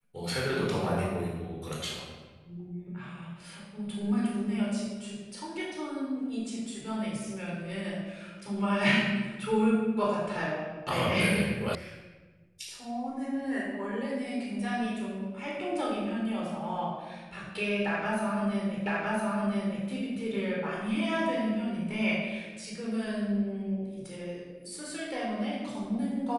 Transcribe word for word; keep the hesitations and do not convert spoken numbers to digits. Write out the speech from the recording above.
뭐 새들도 더 많이 보이고 그렇죠. 음. 아. 어 정말 좋네요. 집 주 청계천이 집 주변에 있으면은 정말 좋을 것 같아요. 네. 아 네네. 맞 저는 원래는 굉장히 좀 활동적인 편이어서 밖에 나가서 하는 액 나가서 하는 액티비티를 많이 해야 되는 편인데 지금은 이제 수술 때문에 걷는 거